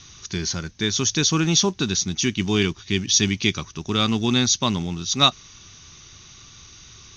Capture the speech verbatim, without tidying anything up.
定されて、そしてそれに沿ってですね、中期防衛力整備計画と、これはあのごねんスパンのものですが、